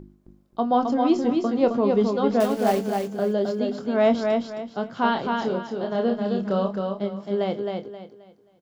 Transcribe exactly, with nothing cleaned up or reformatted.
A motorist with only a provisional driving license allegedly crashed a car into another vehicle and fled.